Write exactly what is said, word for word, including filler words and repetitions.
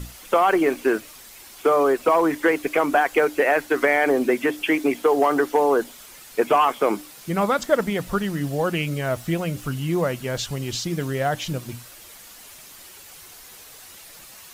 audiences. So it's always great to come back out to Estevan, and they just treat me so wonderful. It's it's awesome. You know, that's got to be a pretty rewarding uh, feeling for you, I guess, when you see the reaction of the